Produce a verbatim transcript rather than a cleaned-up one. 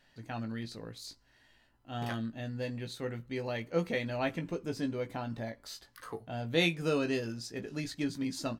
a common resource. Um, yeah. And then just sort of be like, okay, no, I can put this into a context. Cool. Uh, vague though it is, it at least gives me some